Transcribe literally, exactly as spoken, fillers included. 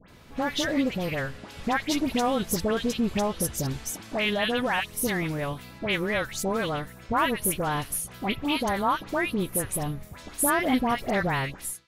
Pressure indicator. Traction control and stability control systems. A leather-wrapped steering wheel. A rear spoiler. Privacy glass. An anti-lock braking system. Side impact airbags.